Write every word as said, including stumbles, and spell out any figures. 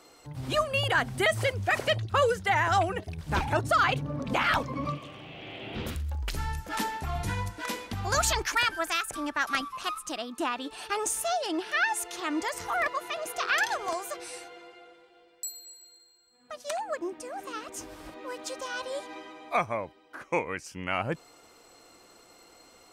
You need a disinfectant hose down! Back outside, now! Lucian Crab was asking about my pets today, Daddy, and saying Hazchem does horrible things to animals. But you wouldn't do that, would you, Daddy? Of course not.